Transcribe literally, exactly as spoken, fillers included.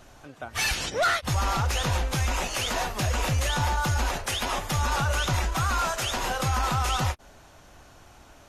ಅಂತ.